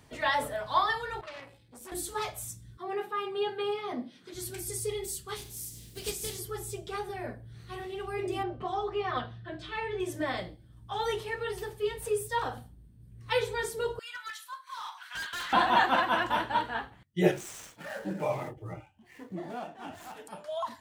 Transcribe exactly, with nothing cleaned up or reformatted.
dress, and all I want to wear is some sweats. I want to find me a man that just wants to sit in sweats. We can sit in sweats together. I don't need to wear a damn ball gown. I'm tired of these men. All they care about is the fancy stuff. I just want to smoke weed and watch football. Yes, Barbara.